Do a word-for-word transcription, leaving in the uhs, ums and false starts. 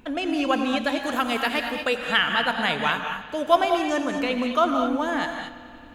มันไม่มีวันนี้จะให้กูทำไงจะให้กูไปหามาจากไหนวะกูก็ไม่มีเงินเหมือนกันมึงก็รู้ว่า